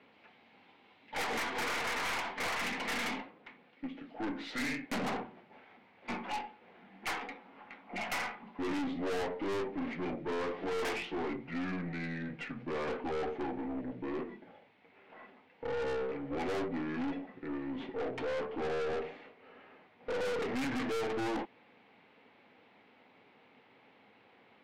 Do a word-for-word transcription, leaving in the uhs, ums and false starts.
Just a quick seat. It is locked up, there's no backlash, so I do need to back off of it a little bit. Uh, and what I'll do is I'll back off uh, an even number